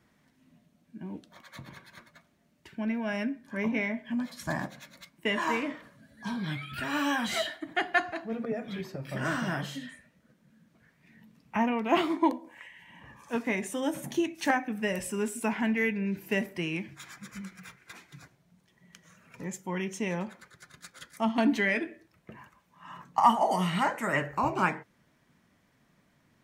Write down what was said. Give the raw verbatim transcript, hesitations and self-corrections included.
Nope. twenty-one, right oh, here. How much is that? fifty. Oh my gosh. What are we up to so far? Gosh. I don't know. Okay, so let's keep track of this. So this is one hundred fifty. There's forty-two. one hundred. Oh, one hundred. Oh my